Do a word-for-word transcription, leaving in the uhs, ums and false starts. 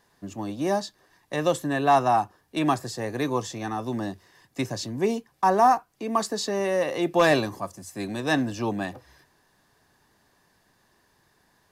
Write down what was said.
Οργανισμό Υγείας. Εδώ στην Ελλάδα είμαστε σε εγρήγορση για να δούμε τι θα συμβεί, αλλά είμαστε σε υποέλεγχο αυτή τη στιγμή. Δεν ζούμε